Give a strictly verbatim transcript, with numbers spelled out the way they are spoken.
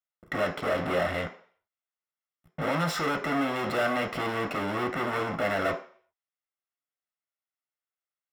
क्या किया गया है। दोनों सूरतों में ये जानने के लिए कि यूरोपीय मुल्क बैन